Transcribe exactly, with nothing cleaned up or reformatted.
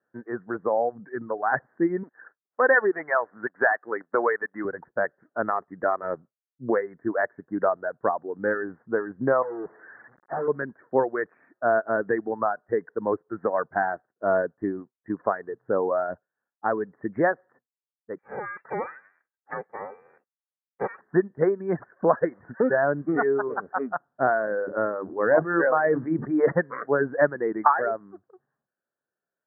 is resolved in the last scene, but everything else is exactly the way that you would expect a Nancy Donna way to execute on that problem. There is there is no element for which uh, uh, they will not take the most bizarre path uh, to to find it. So uh, I would suggest that instantaneous flight down to uh, uh, wherever my V P N was emanating I, from.